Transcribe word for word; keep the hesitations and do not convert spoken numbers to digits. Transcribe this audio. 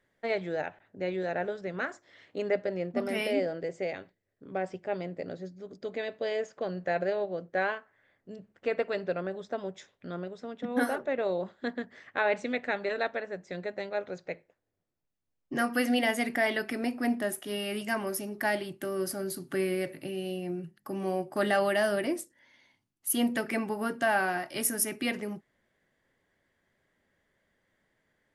de ayudar, de ayudar a los demás, Ok. independientemente de dónde sean, básicamente. No sé, ¿tú, tú qué me puedes contar de Bogotá? Mm, ¿Qué te cuento? No me gusta mucho, no me gusta mucho Bogotá, pero a ver si me cambias la percepción que tengo al respecto. No, pues mira, acerca de lo que me cuentas, que digamos en Cali todos son súper em, como colaboradores, siento que en Bogotá eso se pierde un